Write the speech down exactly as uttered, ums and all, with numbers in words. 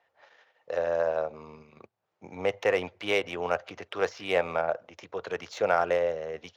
Ehm, mettere in piedi un'architettura SIEM di tipo tradizionale ri